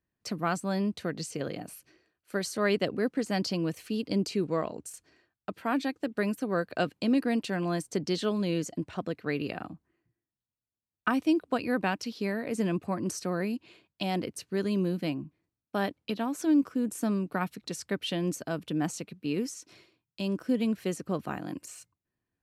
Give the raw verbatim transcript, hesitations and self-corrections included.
to Rosalind Tordesillas for a story that we're presenting with Feet in Two Worlds, a project that brings the work of immigrant journalists to digital news and public radio. I think what you're about to hear is an important story, and it's really moving. But it also includes some graphic descriptions of domestic abuse, including physical violence.